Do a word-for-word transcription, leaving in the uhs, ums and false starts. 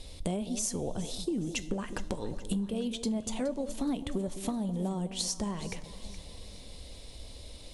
There he saw a huge black bull engaged in a terrible fight with a fine large stag.